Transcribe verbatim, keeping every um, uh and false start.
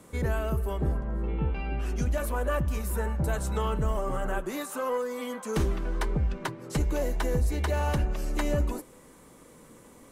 it out for me. You just wanna kiss and touch, no, no, and I be so into. She quit and she die, yeah,